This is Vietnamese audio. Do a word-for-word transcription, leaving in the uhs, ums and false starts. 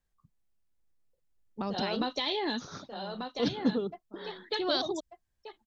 Bao cháy. Bao cháy hả? Ờ, bao cháy hả? Chắc, chắc, chắc nhưng mà không chắc,